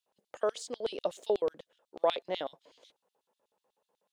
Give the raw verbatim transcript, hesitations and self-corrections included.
personally afford right now.